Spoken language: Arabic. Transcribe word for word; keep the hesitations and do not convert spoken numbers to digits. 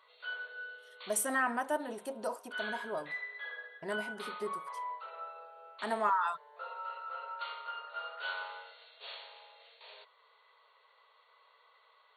بس انا عامه الكبده اختي بتعملها حلو قوي. انا بحب كبده اختي. انا مع.